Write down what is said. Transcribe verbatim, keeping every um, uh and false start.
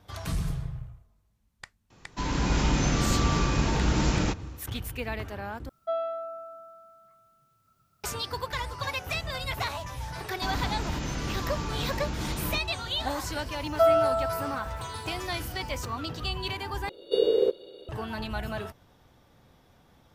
突きつけられたらあと私にここからここまで全部売りなさい。お金は払うわ。ひゃく、にひゃく、せんでもいいわ。申し訳ありませんがお客様、店内すべて賞味期限切れでございます。こんなに丸々